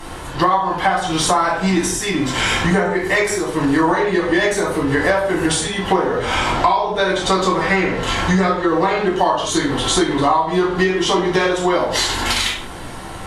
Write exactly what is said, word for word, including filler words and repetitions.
driver and passenger side heated seatings. You have your exit from your radio, your exit from your F M, your C D player. All of that at your touch of the hand. You have your lane departure signals. signals. I'll be able to show you that as well.